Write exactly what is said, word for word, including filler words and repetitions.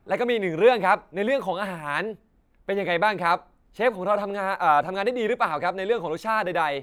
แล้วก็มีหนึ่งเรื่องครับในเรื่องของอาหารเป็นยังไงบ้างครับเชฟของเราทำงานทำงานได้ดีหรือเปล่าครับในเรื่องของรสชาติใด